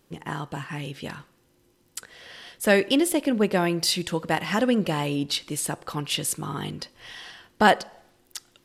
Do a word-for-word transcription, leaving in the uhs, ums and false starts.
our behaviour. So in a second, we're going to talk about how to engage this subconscious mind. But